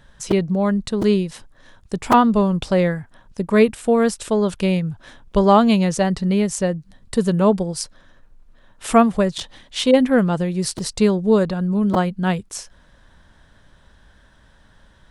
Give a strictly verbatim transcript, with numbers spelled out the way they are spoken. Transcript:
He had mourned to leave. The trombone player, the great forest full of game, belonging, as Antonia said, to the nobles, from which she and her mother used to steal wood on moonlight nights.